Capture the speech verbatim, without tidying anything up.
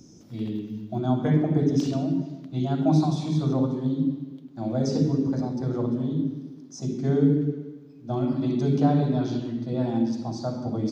Et on est en pleine compétition, et il y a un consensus aujourd'hui, et on va essayer de vous le présenter aujourd'hui, c'est que dans les deux cas, l'énergie nucléaire est indispensable pour réussir.